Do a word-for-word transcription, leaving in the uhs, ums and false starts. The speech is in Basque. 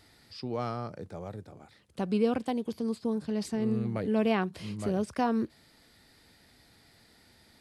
sua, eta bar, eta bar. Eta bide horretan ikusten duzu Angelesen mm, bai. Lorea? Bai. Ze dauzka